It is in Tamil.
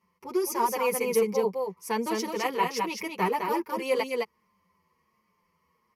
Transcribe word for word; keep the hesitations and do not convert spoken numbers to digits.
புது சாதனை செஞ்சப்போ சந்தோஷத்துல லட்சுமிக்கு தலை கால் புரியல.